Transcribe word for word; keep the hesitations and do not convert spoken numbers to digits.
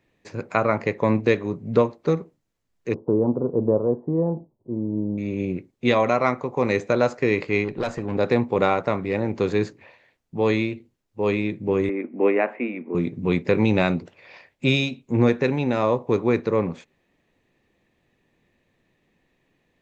arranqué con The Good Doctor, estoy en re- de Resident y, y ahora arranco con esta, las que dejé la segunda temporada también, entonces voy, voy, voy, voy así, voy, voy terminando. Y no he terminado Juego de Tronos.